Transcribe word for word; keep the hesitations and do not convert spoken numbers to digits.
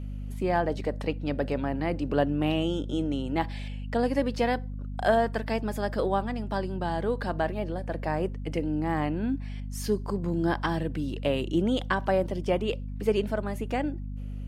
dan juga triknya bagaimana di bulan Mei ini. Nah, kalau kita bicara uh, terkait masalah keuangan, yang paling baru kabarnya adalah terkait dengan suku bunga R B A. Ini apa yang terjadi? Bisa diinformasikan?